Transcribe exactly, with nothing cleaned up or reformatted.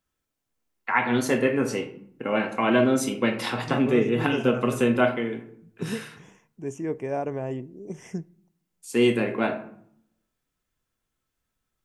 Ah, con un setenta sí. Pero bueno, estamos hablando de un cincuenta, Con bastante cincuenta alto setenta porcentaje. decido quedarme ahí. Sí, tal cual.